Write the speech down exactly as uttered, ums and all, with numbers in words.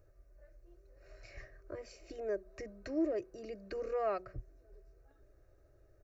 афина ты дура или дурак